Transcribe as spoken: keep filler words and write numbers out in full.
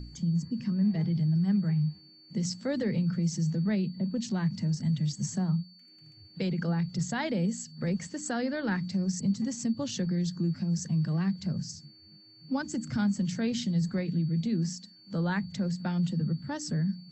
proteins become embedded in the membrane. This further increases the rate at which lactose enters the cell. Beta-galactosidase breaks the cellular lactose into the simple sugars glucose and galactose. Once its concentration is greatly reduced, the lactose bound to the repressor